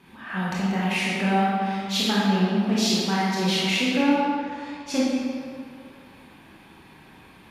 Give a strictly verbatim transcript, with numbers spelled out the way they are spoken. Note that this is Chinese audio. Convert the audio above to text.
好听的诗歌，希望您会喜欢这首诗歌。现